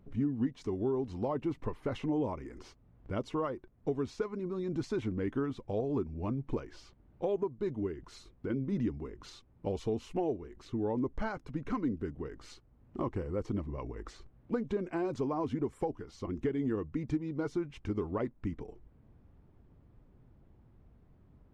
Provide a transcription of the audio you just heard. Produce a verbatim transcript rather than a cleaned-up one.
You reach the world's largest professional audience. That's right, over seventy million decision makers all in one place. All the big wigs, then medium wigs, also small wigs who are on the path to becoming big wigs. Okay, that's enough about wigs. LinkedIn Ads allows you to focus on getting your B two B message to the right people.